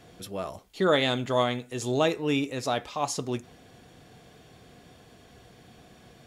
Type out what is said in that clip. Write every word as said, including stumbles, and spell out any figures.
as well. Here I am drawing as lightly as I possibly